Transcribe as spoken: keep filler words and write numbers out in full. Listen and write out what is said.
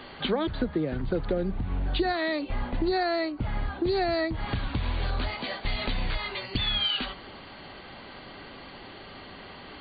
drops at the end, so it's going yang, yang, yang.